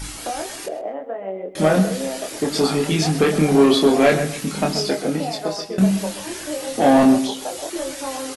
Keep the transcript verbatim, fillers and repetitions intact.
Weil gibt es so ein Riesenbecken, wo du so reinhüpfen kannst, da kann nichts passieren. Und